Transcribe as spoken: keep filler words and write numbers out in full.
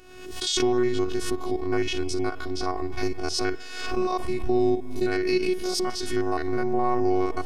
stories or difficult emotions, and that comes out on paper. So a lot of people, you know, it, it doesn't matter if you're writing a memoir or a